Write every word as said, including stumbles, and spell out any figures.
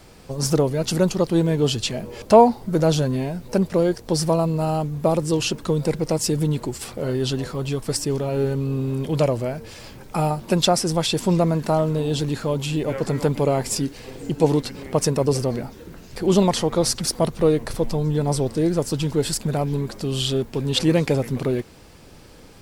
zdrowia, czy wręcz uratujemy jego życie. To wydarzenie, ten projekt pozwala na bardzo szybką interpretację wyników, jeżeli chodzi o kwestie udarowe, a ten czas jest właśnie fundamentalny, jeżeli chodzi o potem tempo reakcji i powrót pacjenta do zdrowia. Urząd Marszałkowski wsparł projekt kwotą miliona złotych, za co dziękuję wszystkim radnym, którzy podnieśli rękę za ten projekt.